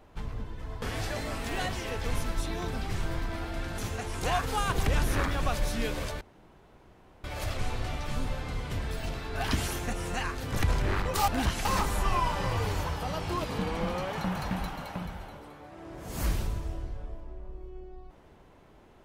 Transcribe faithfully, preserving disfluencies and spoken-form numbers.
Tô sentindo. Opa! Essa é a minha batida. Fala tudo.